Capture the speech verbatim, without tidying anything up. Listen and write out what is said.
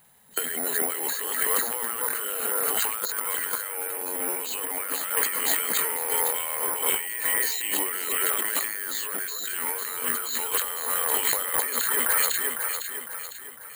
Tenemos nuevos problemas. Populația va vedea o zonă mai atractivă pentru a locui. Sigur, anumite zone se vor dezvolta rapid.